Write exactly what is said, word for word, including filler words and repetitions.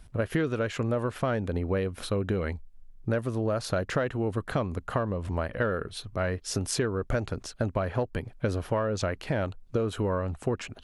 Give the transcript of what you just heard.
but I fear that I shall never find any way of so doing. Nevertheless, I try to overcome the karma of my errors by sincere repentance and by helping, as far as I can, those who are unfortunate.